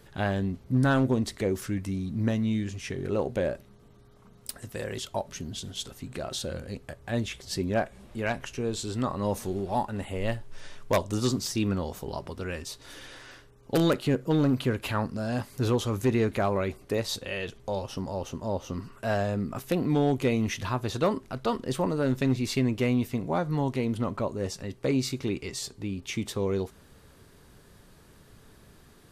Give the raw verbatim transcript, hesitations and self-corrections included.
And now I'm going to go through the menus and show you a little bit the various options and stuff you got. So as you can see, your, your extras, there's not an awful lot in here. Well, there doesn't seem an awful lot, but there is. Unlink your, unlink your account there. There's also a video gallery. This is awesome, awesome, awesome. Um, I think more games should have this. I don't, I don't. It's one of those things you see in a game. You think, why have more games not got this? And it's basically it's the tutorial.